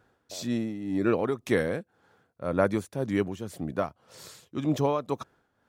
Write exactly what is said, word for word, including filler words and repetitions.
씨를 어렵게 라디오 스타디오에 모셨습니다. 요즘 저와 또